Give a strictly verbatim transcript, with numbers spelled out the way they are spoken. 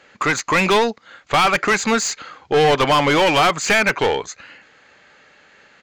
Kris Kringle, Father Christmas, or the one we all love, Santa Claus?